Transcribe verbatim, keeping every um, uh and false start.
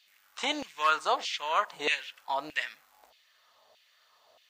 thin balls of short hair on them.